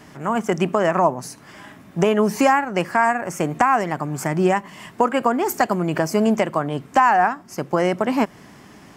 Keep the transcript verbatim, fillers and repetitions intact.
¿no? Este tipo de robos. Denunciar, dejar sentado en la comisaría, porque con esta comunicación interconectada se puede, por ejemplo,